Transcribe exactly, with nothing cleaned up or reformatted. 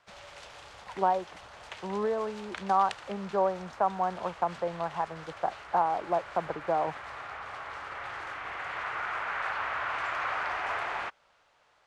like really not enjoying someone or something or having to set, uh, let somebody go.